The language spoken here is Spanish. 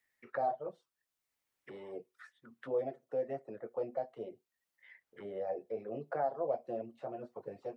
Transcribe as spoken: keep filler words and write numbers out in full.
carros, eh, tú obviamente tú debes tener en cuenta que eh, al- el- un carro va a tener mucha menos potencia